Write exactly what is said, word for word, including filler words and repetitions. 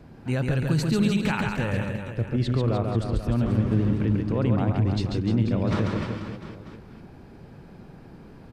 Per questioni di carte. Capisco la frustrazione ovviamente degli imprenditori, ma anche dei cittadini che a volte